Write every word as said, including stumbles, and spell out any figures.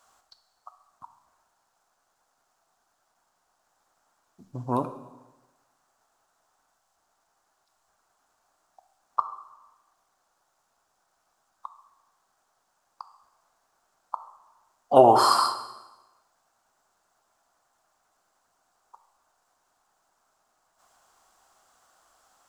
Ujú. Uf,